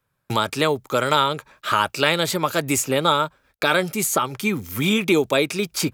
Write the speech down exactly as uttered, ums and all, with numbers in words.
जिमांतल्या उपकरणांक हात लायन अशें म्हाका दिसलेंना कारण तीं सामकीं वीट येवपा इतलीं चिकट.